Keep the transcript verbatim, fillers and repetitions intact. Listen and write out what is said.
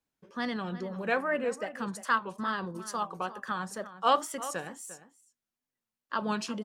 planning on doing, whatever it is that comes top of mind when we talk about the concept of success, I want you to